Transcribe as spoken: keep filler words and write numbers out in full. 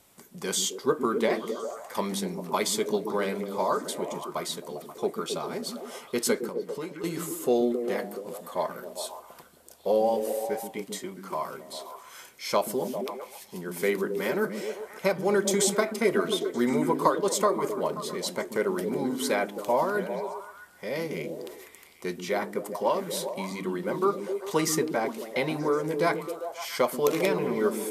The stripper deck comes in bicycle grand cards, which is bicycle poker size. It's a completely full deck of cards, all fifty-two cards. Shuffle them in your favorite manner. Have one or two spectators remove a card. Let's start with one. Say a spectator removes that card. Hey, the Jack of Clubs, easy to remember. Place it back anywhere in the deck. Shuffle it again in your